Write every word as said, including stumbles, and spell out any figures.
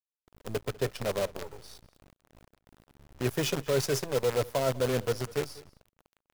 and the protection of our borders. The efficient processing of over five million visitors